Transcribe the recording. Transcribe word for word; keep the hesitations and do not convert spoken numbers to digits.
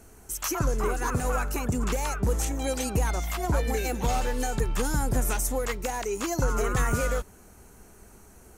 Killing it. But I know I can't do that, but you really gotta feel it. I went and bought another gun, cause I swear to God it healing it. And I hit her